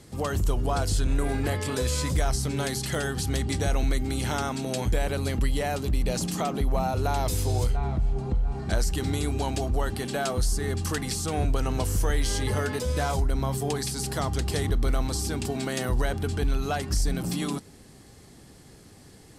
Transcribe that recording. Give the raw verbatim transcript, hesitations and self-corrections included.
Worth a watch, a new necklace. She got some nice curves, maybe that'll make me high more. Battling reality, that's probably why I lie for it. Asking me when we'll work it out. Say it pretty soon, but I'm afraid she heard it out. And my voice is complicated, but I'm a simple man, wrapped up in the likes and the views.